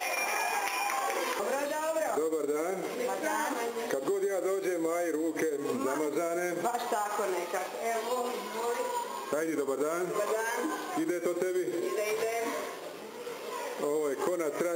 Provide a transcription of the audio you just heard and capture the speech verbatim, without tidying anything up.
Dobro, dobro. Dobar dan. Dobar dan. Kad god ja dođem, maj ruke zamazane. Baš tako nekak. Evo, moj. Ajde, dobar dan. Dobar dan. Ide to tebi? Ide, ide. Ovo je ko na tra...